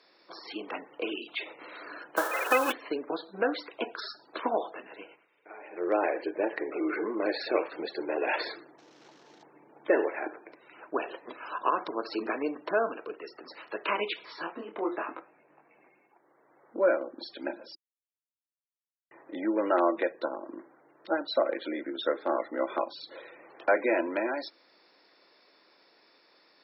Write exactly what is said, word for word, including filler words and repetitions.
seemed an age. The whole thing was most extraordinary. I had arrived at that conclusion myself, Mister Melas. Then what happened? Well, after what seemed an interminable distance, the carriage suddenly pulled up. Well, Mister Melas, you will now get down. I'm sorry to leave you so far from your house. Again, may I...